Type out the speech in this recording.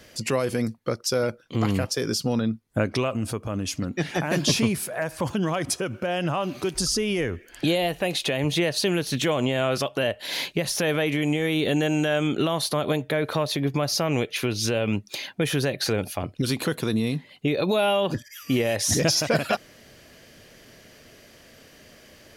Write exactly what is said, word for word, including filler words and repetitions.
to driving, but uh, back mm. at it this morning. A glutton for punishment. And Chief F one writer Ben Hunt, good to see you. Yeah, thanks, James. Yeah, similar to John. Yeah, I was up there yesterday with Adrian Newey, and then um, last night went go-karting with my son, which was um, which was excellent fun. Was he quicker than you? He, well, yes. yes.